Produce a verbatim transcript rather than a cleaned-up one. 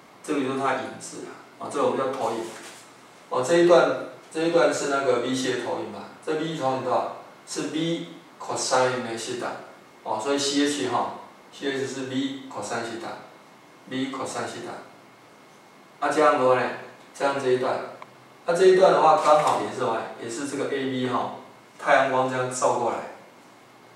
这个就是它影子啊，这个我们叫投影。哦，这一段这一段是那个 V 系的投影嘛，这 V 投影多少？是 V cosine 的西塔。哦，所以 C H 哈 ，C H 是 V cosine 西塔 ，V cosine 西塔。啊，这样的话呢，这样这一段，那、啊、这一段的话刚好也是什么？也是这个 A B 哈，太阳光这样照过来。